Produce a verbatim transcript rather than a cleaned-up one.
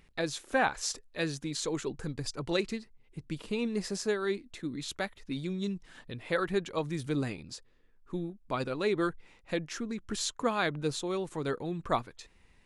As fast as the social tempest ablated, it became necessary to respect the union and heritage of these villeins, who, by their labor, had truly prescribed the soil for their own profit.